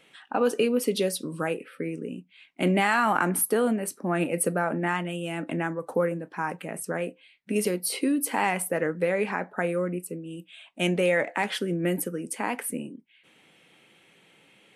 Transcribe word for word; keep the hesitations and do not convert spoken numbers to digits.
I was able to just write freely. And now I'm still in this point. It's about nine a.m. and I'm recording the podcast, right? These are two tasks that are very high priority to me, and they are actually mentally taxing.